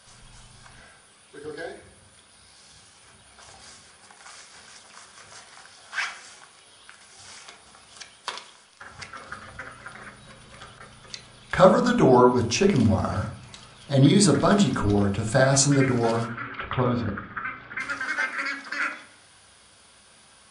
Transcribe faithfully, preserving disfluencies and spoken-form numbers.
Look okay? Cover the door with chicken wire and use a bungee cord to fasten the door to close it.